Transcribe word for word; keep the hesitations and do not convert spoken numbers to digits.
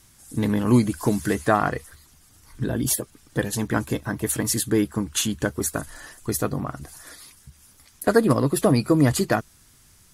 nemmeno lui di completare la lista. Per esempio anche, anche Francis Bacon cita questa, questa domanda. Ad ogni modo questo amico mi ha citato